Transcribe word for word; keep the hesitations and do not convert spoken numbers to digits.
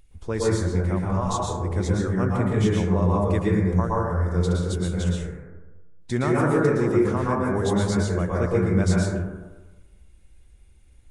Places have become possible because of your unconditional love of giving and partnering with us to this ministry. Do not forget to leave a comment voice message by clicking the message.